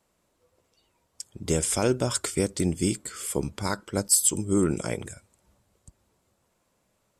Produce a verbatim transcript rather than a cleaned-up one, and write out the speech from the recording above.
Der Fallbach quert den Weg vom Parkplatz zum Höhleneingang.